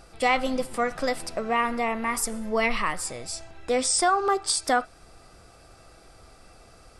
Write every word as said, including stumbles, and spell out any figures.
driving the forklift around our massive warehouses. There's so much stock